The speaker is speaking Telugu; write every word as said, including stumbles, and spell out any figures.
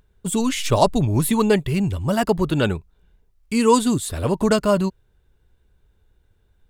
ఈరోజు షాపు మూసి ఉందంటే నమ్మలేకపోతున్నాను. ఈరోజు సెలవు కూడా కాదు.